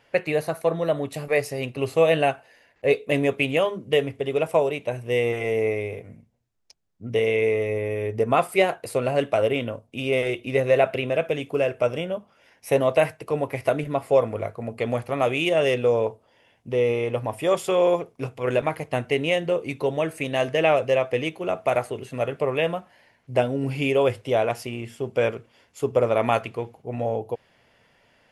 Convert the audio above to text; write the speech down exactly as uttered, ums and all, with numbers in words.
repetido esa fórmula muchas veces, incluso en la, eh, en mi opinión, de mis películas favoritas de, de, de mafia son las del Padrino. Y, eh, y desde la primera película del Padrino se nota este- como que esta misma fórmula, como que muestran la vida de, los de los mafiosos, los problemas que están teniendo y cómo al final de la, de la película, para solucionar el problema, dan un giro bestial así súper, súper dramático, como